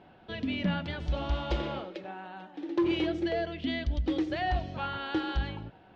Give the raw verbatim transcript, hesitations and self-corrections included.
Virar minha sogra e eu ser o genro do seu pai.